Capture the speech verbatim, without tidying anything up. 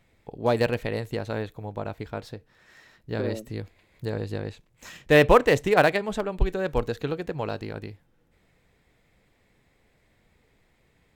guay de referencia, ¿sabes? Como para fijarse. Ya sí. ves, tío. Ya ves, ya ves. De deportes, tío. Ahora que hemos hablado un poquito de deportes, ¿qué es lo que te mola, tío, a ti?